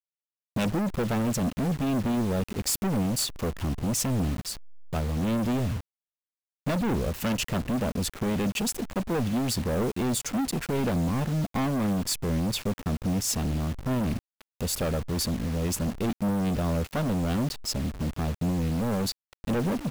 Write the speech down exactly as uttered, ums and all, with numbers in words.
Naboo provides an Airbnb-like experience for company sailings. By Romain Dia. Naboo, a French company that was created just a couple of years ago, is trying to create a modern online experience for company seminar planning. The startup recently raised an eight million dollars funding round, seven point five million euros, and already